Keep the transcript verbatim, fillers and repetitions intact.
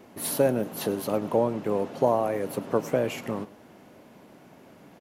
Sentences I'm going to apply as a professional.